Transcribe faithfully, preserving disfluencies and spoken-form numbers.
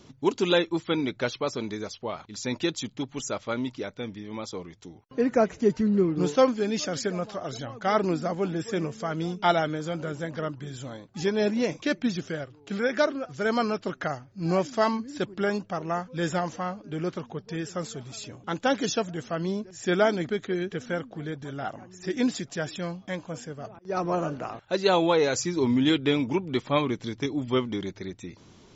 Urtulai Oufen ne cache pas son désespoir. Il s'inquiète surtout pour sa famille qui attend vivement son retour. Nous sommes venus chercher notre argent car nous avons laissé nos familles à la maison dans un grand besoin. Je n'ai rien. Que puis-je faire? Qu'ils regardent vraiment notre cas. Nos femmes se plaignent par là, les enfants de l'autre côté sans solution. En tant que chef de famille, cela ne peut que te faire couler de larmes. C'est une situation inconcevable. Hadji Hawa est assise au milieu d'un groupe de femmes retraitées ou veuves de retraités.